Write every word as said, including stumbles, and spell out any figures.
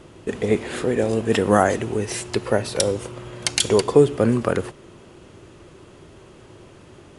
A freight elevator ride with the press of the door close button, but of